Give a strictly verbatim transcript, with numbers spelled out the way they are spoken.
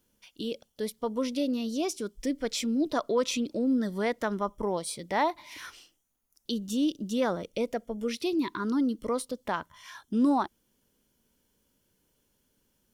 И, то есть, побуждение есть, вот ты почему-то очень умный в этом вопросе, да? Иди, делай. Это побуждение, оно не просто так. Но